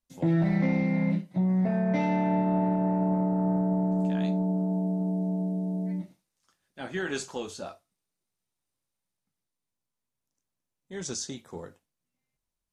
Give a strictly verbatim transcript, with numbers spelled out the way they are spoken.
Okay. Now here it is close up. Here's a C chord.